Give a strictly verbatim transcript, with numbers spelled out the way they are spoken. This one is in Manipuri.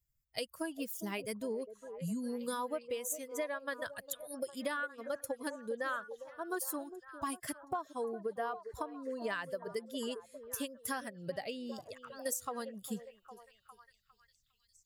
ꯑꯩꯈꯣꯏꯒꯤ ꯐ꯭ꯂꯥꯏꯠ ꯑꯗꯨ ꯌꯨ ꯉꯥꯎꯕ ꯄꯦꯁꯦꯟꯖꯔ ꯑꯃꯅ ꯑꯆꯧꯕ ꯏꯔꯥꯡ ꯑꯃ ꯊꯣꯛꯍꯟꯗꯨꯅ ꯑꯃꯁꯨꯡ ꯄꯥꯏꯈꯠꯄ ꯍꯧꯕꯗ ꯐꯝꯃꯨ ꯌꯥꯗꯕꯗꯒꯤ ꯊꯦꯡꯊꯍꯟꯕꯗ ꯑꯩ ꯌꯥꯝꯅ ꯁꯥꯎꯍꯟꯈꯤ꯫